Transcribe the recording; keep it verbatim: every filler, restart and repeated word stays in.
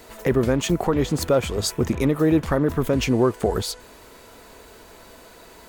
a prevention coordination specialist with the Integrated Primary Prevention Workforce.